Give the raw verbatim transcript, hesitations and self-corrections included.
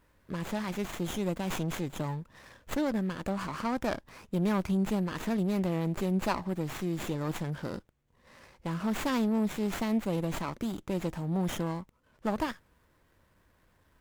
马车还是持续的在行驶中，所有的马都好好的，也没有听见马车里面的人尖叫或者是血流成河。然后下一幕是山贼的小弟对着头目说：“老大，